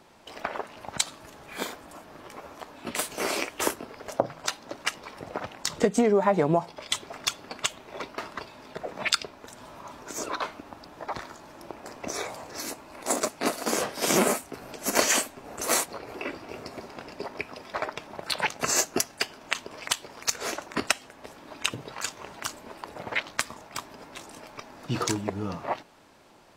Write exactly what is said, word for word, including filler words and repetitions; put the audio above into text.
这技术还行不？一口一个。